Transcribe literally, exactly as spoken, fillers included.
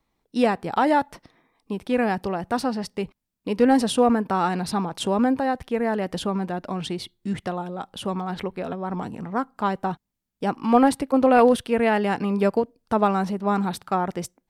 iät ja ajat, niitä kirjoja tulee tasaisesti, niitä yleensä suomentaa aina samat suomentajat. Kirjailijat ja suomentajat on siis yhtä lailla suomalaislukijoille varmaankin rakkaita. Ja monesti kun tulee uusi kirjailija, niin joku tavallaan siitä vanhasta kaartista